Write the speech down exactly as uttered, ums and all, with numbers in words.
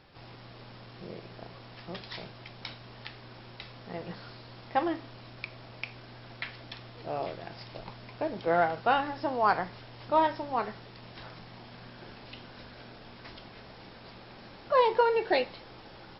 There you go. Okay. I know. Come on. Oh, that's good. Good girl. Go have some water. Go have some water. Go ahead, go in the crate.